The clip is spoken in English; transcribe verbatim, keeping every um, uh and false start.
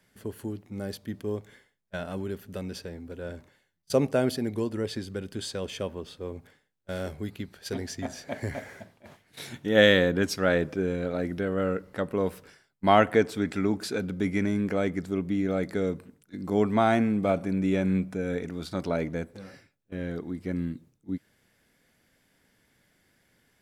for food, nice people, uh, I would have done the same. But uh, sometimes in a gold rush, it's better to sell shovels. So uh, we keep selling seeds. yeah, yeah, that's right. Uh, like there were a couple of markets which looks at the beginning like it will be like a gold mine, but in the end, uh, it was not like that. Yeah. Uh, we can.